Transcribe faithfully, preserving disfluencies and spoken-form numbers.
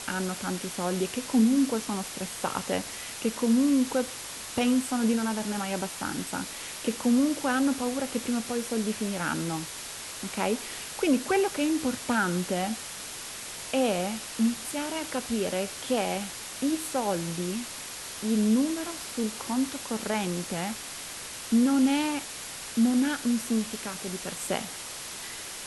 hanno tanti soldi e che comunque sono stressate, che comunque pensano di non averne mai abbastanza, che comunque hanno paura che prima o poi i soldi finiranno, ok? Quindi quello che è importante è iniziare a capire che i soldi, il numero sul conto corrente non è, non ha un significato di per sé.